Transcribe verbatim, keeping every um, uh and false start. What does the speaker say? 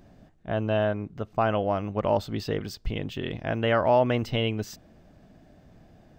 and then the final one would also be saved as a P N G, and they are all maintaining this